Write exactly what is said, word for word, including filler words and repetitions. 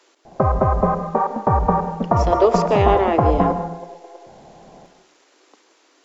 Садовская Аравия.